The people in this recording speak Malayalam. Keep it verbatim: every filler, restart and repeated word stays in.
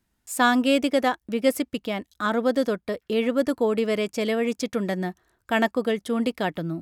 സാങ്കേതികത വികസിപ്പിക്കാൻ അറുപത് തൊട്ട് എഴുപത് കോടി വരെ ചെലവഴിച്ചിട്ടുണ്ടെന്ന് കണക്കുകൾ ചൂണ്ടിക്കാട്ടുന്നു